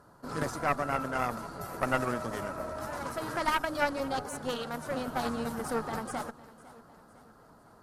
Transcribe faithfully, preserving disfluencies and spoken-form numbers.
Pinagsikapan namin na panalunin itong game na ito. So yung kalaban nyo on your next game, I'm sure hintayin nyo yung resulta ng second